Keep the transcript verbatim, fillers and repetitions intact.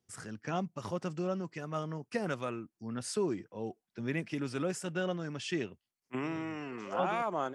אז חלקם פחות עבדו לנו, כי אמרנו, כן, אבל הוא נשוי, או, אתם מבינים, כאילו זה לא יסדר לנו עם השיר. אה, מעניין.